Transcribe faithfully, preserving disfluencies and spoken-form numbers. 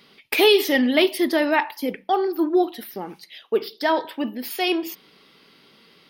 Kazan later directed "On the Waterfront", which dealt with the same